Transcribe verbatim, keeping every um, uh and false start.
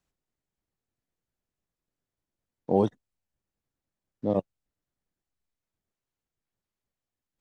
قول. آه.